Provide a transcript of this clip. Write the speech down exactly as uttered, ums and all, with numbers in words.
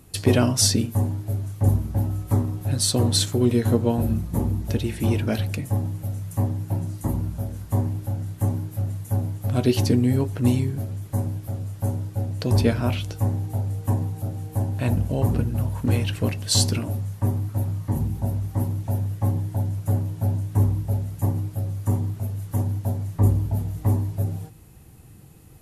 inspiratie. En soms voel je gewoon de rivier werken. Maar richt je nu opnieuw tot je hart en open nog meer voor de stroom.